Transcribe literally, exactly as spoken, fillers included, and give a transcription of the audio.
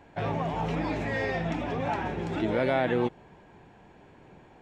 ဒီဘက်ကတို့